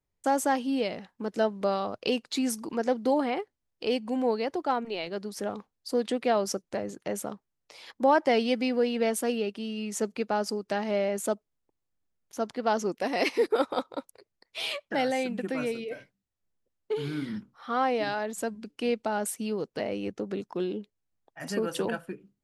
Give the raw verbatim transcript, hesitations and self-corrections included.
सा सा ही है। मतलब अ, एक चीज मतलब दो है, एक गुम हो गया तो काम नहीं आएगा दूसरा। सोचो क्या हो सकता है इस- ऐसा। बहुत है ये भी, वही वैसा ही है कि सबके पास होता है, सब सबके पास होता है। क्या पहला हिंट सबके तो पास यही होता है। है। हम्म। हाँ यार, सबके पास ही होता है ये तो बिल्कुल। ऐसे क्वेश्चन सोचो। काफी